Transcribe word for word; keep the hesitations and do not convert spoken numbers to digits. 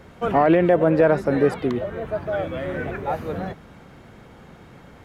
All India Banjara संदेश TV.